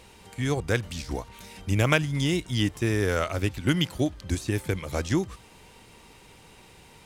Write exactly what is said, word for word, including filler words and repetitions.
d'Albigeois. Nina Maligné y était avec le micro de C F M Radio.